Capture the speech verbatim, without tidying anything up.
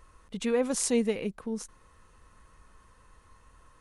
Did you ever see the equals?